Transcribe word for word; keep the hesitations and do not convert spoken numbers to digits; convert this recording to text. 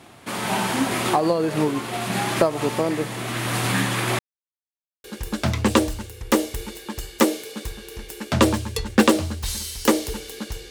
I love this movie, Tropical Thunder.